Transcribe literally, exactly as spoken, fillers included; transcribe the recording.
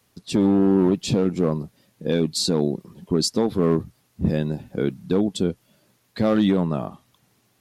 Two children, a son, Christopher, and a daughter, Cariona.